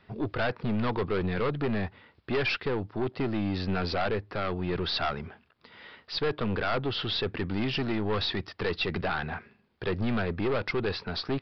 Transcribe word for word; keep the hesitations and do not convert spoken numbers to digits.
u pratnji mnogobrojne rodbine pješke uputili iz Nazareta u Jerusalim. Svetom gradu su se približili u osvit trećeg dana. Pred njima je bila čudesna slika